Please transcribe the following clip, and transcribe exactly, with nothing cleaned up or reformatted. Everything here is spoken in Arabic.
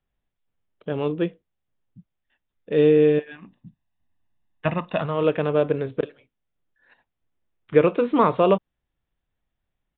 فاهم قصدي؟ إيه، جربت، انا اقول لك انا بقى بالنسبه لي مين. جربت تسمع صالة؟